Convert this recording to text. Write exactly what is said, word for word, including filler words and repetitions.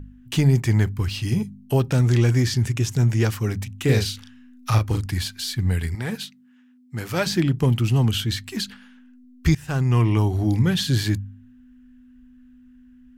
εκείνη την εποχή, όταν δηλαδή οι συνθήκες ήταν διαφορετικές yes. από τις σημερινές. Με βάση λοιπόν τους νόμους φυσικής πιθανολογούμε, συζητούμε